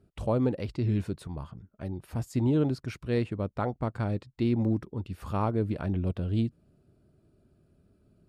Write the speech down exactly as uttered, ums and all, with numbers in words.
Träumen echte Hilfe zu machen. Ein faszinierendes Gespräch über Dankbarkeit, Demut und die Frage, wie eine Lotterie